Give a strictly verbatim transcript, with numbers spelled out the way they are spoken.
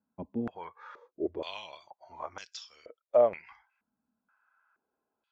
Rapport euh, au bas, on va mettre euh, un.